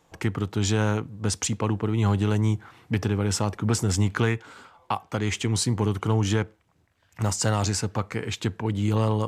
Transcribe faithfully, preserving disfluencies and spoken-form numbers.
protože bez případů prvního oddělení by ty devadesátky vůbec nevznikly. A tady ještě musím podotknout, že na scénáři se pak ještě podílel